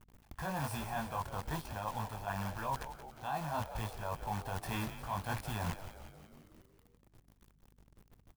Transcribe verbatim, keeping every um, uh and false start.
können Sie Herrn Doktor Pichler unter seinem Blog reinhard pichler punkt a t kontaktieren.